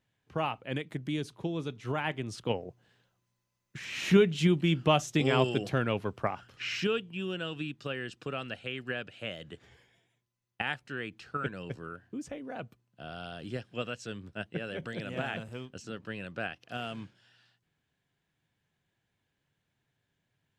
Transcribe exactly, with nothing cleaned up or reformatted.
prop, and it could be as cool as a dragon skull. Should you be busting Ooh. out the turnover prop? Should U N L V players put on the Hey Reb head after a turnover? Who's Hey Reb? Uh, yeah, well, that's them. Uh, yeah, they're bringing it yeah, back. Who? That's they're bringing it back. Um,